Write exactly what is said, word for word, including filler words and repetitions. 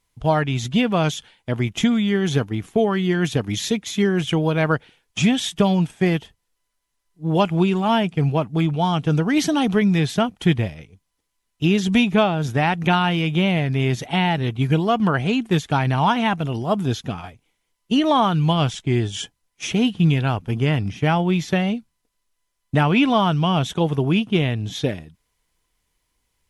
parties give us every two years, every four years, every six years or whatever just don't fit what we like and what we want. And the reason I bring this up today is because that guy, again, is added. You can love him or hate this guy. Now, I happen to love this guy. Elon Musk is shaking it up again, shall we say? Now, Elon Musk over the weekend said